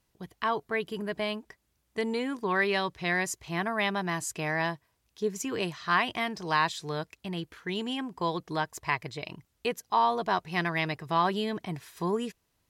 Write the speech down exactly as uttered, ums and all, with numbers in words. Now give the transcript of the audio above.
without breaking the bank. The new L'Oreal Paris Panorama Mascara gives you a high-end lash look in a premium gold luxe packaging. It's all about panoramic volume and fully